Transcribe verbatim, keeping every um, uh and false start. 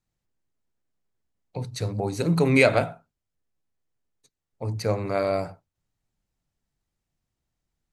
Ồ, trường bồi dưỡng công nghiệp á. Ồ, trường ờ,